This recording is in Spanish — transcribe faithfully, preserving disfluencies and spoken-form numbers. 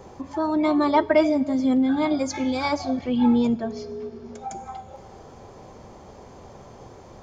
Fue una mala presentación en el desfile de sus regimientos.